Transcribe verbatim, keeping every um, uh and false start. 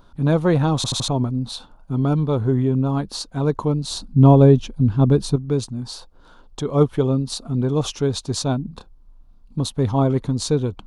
In every House of Commons, a member who unites eloquence, knowledge and habits of business to opulence and illustrious descent must be highly considered.